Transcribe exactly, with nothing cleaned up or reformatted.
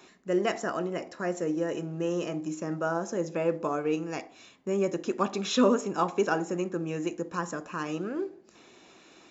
the labs are only like twice a year in May and December so it's very boring like then you have to keep watching shows in office or listening to music to pass your time